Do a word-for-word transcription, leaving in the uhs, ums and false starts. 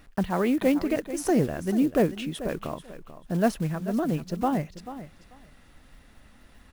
And how are you going to get the sailor, the new boat you spoke of, unless we have the money to buy it?